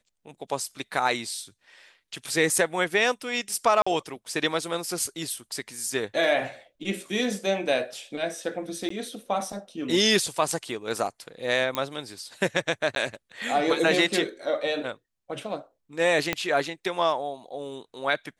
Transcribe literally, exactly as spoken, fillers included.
Como que eu posso explicar isso? Tipo, você recebe um evento e dispara outro. Seria mais ou menos isso que você quis dizer. É, if this, then that, né? Se acontecer isso, faça aquilo. Isso, faça aquilo, exato. É mais ou menos isso. Aí eu, Mas eu a meio que. gente. É, é- É. pode falar. Né, a gente, a gente tem uma, um, um um app